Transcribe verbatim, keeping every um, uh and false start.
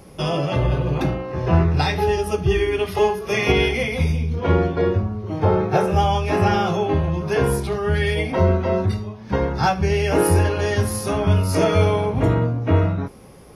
Life is a beautiful thing as long as I hold this string. I'll be a silly so-and-so